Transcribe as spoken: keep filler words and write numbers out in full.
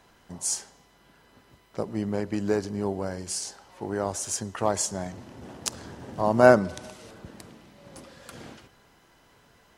that we may be led in your ways. For we ask this in Christ's name. Amen.